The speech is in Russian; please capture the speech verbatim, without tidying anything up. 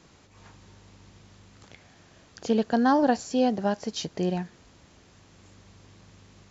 телеканал россия двадцать четыре